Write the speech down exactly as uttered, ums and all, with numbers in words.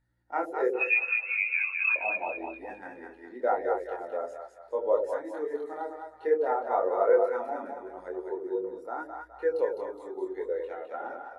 از آمادگی همه‌گیری دریافت کرده است تا واکسنی تولید کند که در برابر تمام گونه‌های کووید نوزده که تاکنون ظهور پیدا کرده‌اند